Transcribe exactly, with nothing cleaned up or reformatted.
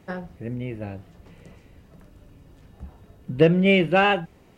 Zeměj zád. Zeměj zád.